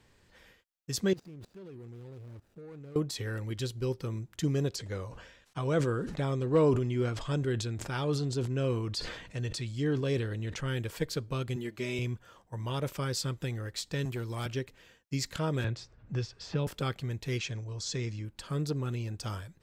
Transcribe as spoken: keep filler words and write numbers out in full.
This may seem silly when we only have four nodes here and we just built them two minutes ago. However, down the road, when you have hundreds and thousands of nodes and it's a year later and you're trying to fix a bug in your game or modify something or extend your logic, these comments, this self-documentation will save you tons of money and time.